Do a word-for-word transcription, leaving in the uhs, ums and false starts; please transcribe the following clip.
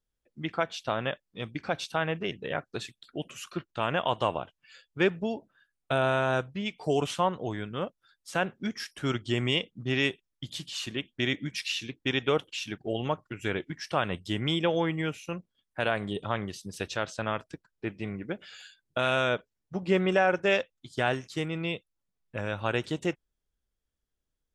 birkaç tane, ya birkaç tane değil de yaklaşık otuz kırk tane ada var. Ve bu e, bir korsan oyunu. Sen üç tür gemi, biri iki kişilik, biri üç kişilik, biri dört kişilik olmak üzere üç tane gemiyle oynuyorsun. Herhangi hangisini seçersen artık, dediğim gibi. E, Bu gemilerde yelkenini e, hareket